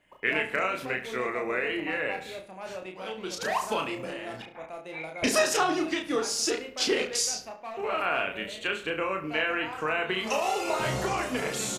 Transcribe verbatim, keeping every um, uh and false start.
In a cosmic sort of way, yes. Well, Mister Funny Man, is this how you get your sick kicks? What? It's just an ordinary Krabby. Oh my goodness!